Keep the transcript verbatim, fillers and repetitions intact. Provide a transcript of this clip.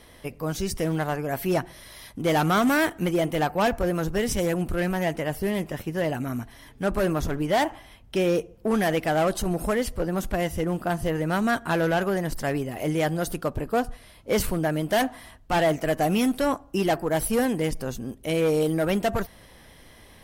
Consiste en una radiografía de la mama, mediante la cual podemos ver si hay algún problema de alteración en el tejido de la mama. No podemos olvidar que una de cada ocho mujeres podemos padecer un cáncer de mama a lo largo de nuestra vida. El diagnóstico precoz es fundamental para el tratamiento y la curación de estos. Eh, el noventa por ciento